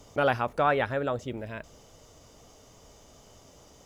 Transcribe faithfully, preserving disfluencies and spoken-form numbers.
นั่นแหละครับก็อยากให้ไปลองชิมนะฮะ